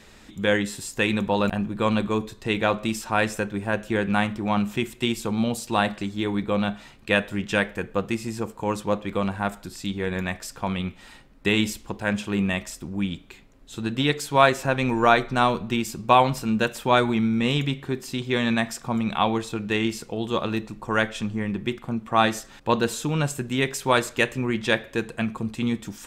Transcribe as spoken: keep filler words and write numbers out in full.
very sustainable, and we're gonna go to take out these highs that we had here at ninety-one fifty. So most likely here we're gonna get rejected, but this is of course what we're gonna have to see here in the next coming days, potentially next week. So the D X Y is having right now this bounce, and that's why we maybe could see here in the next coming hours or days also a little correction here in the Bitcoin price. But as soon as the D X Y is getting rejected and continue to